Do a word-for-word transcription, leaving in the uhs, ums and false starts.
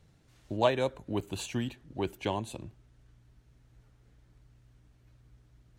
Light Up with the Street with Johnson.